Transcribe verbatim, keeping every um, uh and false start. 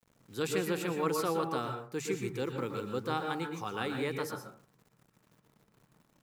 जशें जशें वर्सां वता तशी भितर प्रगल्भता आनी खोलाय येत आसा.